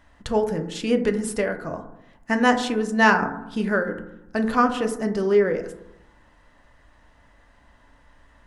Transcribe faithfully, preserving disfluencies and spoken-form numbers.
told him she had been hysterical, and that she was now, he heard, unconscious and delirious.